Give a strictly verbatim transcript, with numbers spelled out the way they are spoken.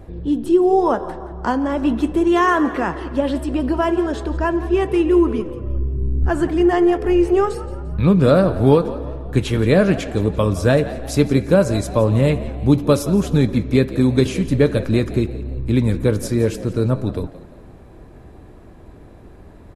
Идиот! Она вегетарианка! Я же тебе говорила, что конфеты любит! А заклинание произнес? Ну да, вот. Кочевряжечка, выползай, все приказы исполняй, будь послушную пипеткой, угощу тебя котлеткой. Или нет, кажется, я что-то напутал.